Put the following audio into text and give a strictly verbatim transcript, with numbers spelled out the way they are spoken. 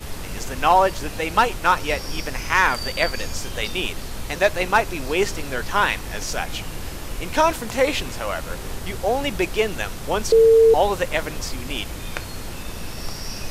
is the knowledge that they might not yet even have the evidence that they need, and that they might be wasting their time as such. In confrontations, however, you only begin them once you have all of the evidence you need.